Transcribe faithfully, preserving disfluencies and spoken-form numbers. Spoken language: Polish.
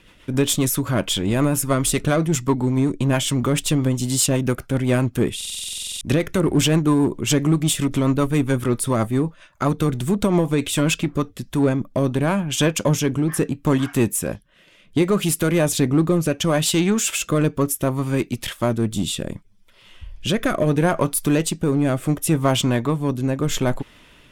Serdecznie słuchaczy, ja nazywam się Klaudiusz Bogumił i naszym gościem będzie dzisiaj dr Jan Pyś, dyrektor Urzędu Żeglugi Śródlądowej we Wrocławiu, autor dwutomowej książki pod tytułem Odra – Rzecz o żegludze i polityce. Jego historia z żeglugą zaczęła się już w szkole podstawowej i trwa do dzisiaj. Rzeka Odra od stuleci pełniła funkcję ważnego wodnego szlaku.